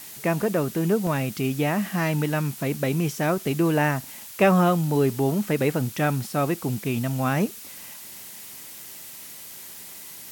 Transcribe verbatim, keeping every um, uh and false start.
cam kết đầu tư nước ngoài trị giá hai mươi lăm phẩy bảy mươi sáu tỷ đô la, cao hơn mười bốn phẩy bảy phần trăm so với cùng kỳ năm ngoái.